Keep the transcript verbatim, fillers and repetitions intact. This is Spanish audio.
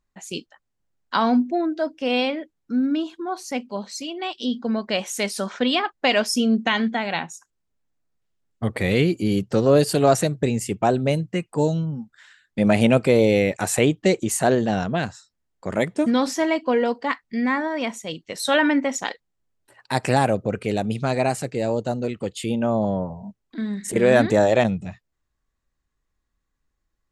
cita, a un punto que él mismo se cocine y como que se sofría, pero sin tanta grasa. Ok, y todo eso lo hacen principalmente con, me imagino que aceite y sal nada más, ¿correcto? No se le coloca nada de aceite, solamente sal. Ah, claro, porque la misma grasa que va botando el cochino sirve de Ujú. antiadherente.